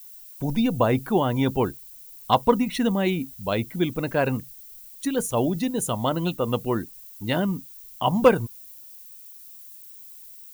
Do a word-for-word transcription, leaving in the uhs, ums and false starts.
പുതിയ ബൈക്ക് വാങ്ങിയപ്പോൾ അപ്രതീക്ഷിതമായി ബൈക്ക് വിൽപ്പനക്കാരൻ ചില സൗജന്യ സമ്മാനങ്ങൾ തന്നപ്പോൾ ഞാൻ അമ്പരന്നു.